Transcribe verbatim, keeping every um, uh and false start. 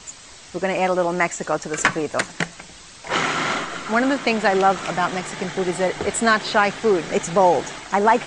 We're going to add a little Mexico to the sofrito. One of the things I love about Mexican food is that it's not shy food, it's bold. I like